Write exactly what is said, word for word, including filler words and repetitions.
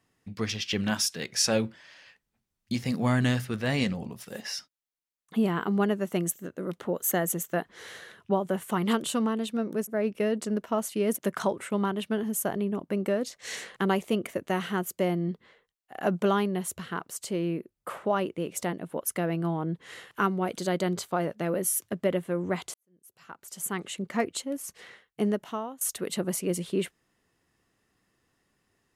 British gymnastics. So you think, where on earth were they in all of this? Yeah, and one of the things that the report says is that while the financial management was very good in the past years, the cultural management has certainly not been good. And I think that there has been a blindness perhaps to quite the extent of what's going on. Anne White did identify that there was a bit of a reticence perhaps to sanction coaches in the past, which obviously is a huge